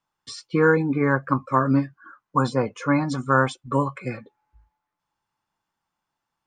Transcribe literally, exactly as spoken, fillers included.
The steering gear compartment was a transverse bulkhead.